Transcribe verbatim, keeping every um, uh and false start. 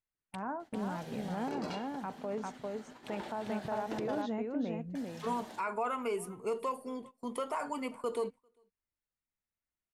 Tá? Marina, após, após tem que fazer tem terapia, terapia urgente, urgente mesmo. mesmo. Pronto, agora mesmo. Eu tô com, com tanta agonia porque eu tô